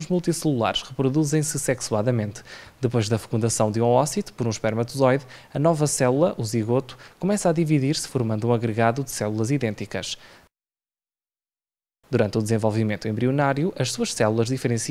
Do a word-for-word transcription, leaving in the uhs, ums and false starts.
Os multicelulares reproduzem-se sexuadamente. Depois da fecundação de um ócito por um espermatozoide, a nova célula, o zigoto, começa a dividir-se formando um agregado de células idênticas. Durante o desenvolvimento embrionário, as suas células diferenciam